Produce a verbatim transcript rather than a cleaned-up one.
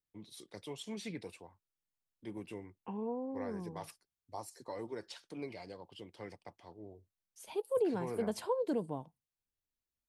그러니까 좀 숨쉬기 더 좋아. 그리고 좀 뭐라 해야 되지? 어, 마스크 마스크가 얼굴에 착 붙는 게 아니어갖고 좀 덜 답답하고 새부리 마스크. 나 그거는 처음 들어봐.